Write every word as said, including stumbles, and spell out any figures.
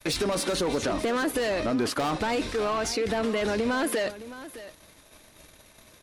知ってますか、しょうこちゃん。知ってます。何ですか？バイクを集団で乗ります。